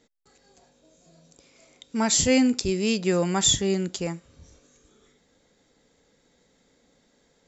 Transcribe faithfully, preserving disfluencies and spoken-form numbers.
машинки видео машинки